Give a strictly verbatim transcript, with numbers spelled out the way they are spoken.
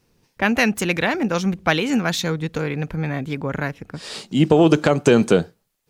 Контент в Телеграме должен быть полезен вашей аудитории, напоминает Егор Рафиков. И по поводу контента.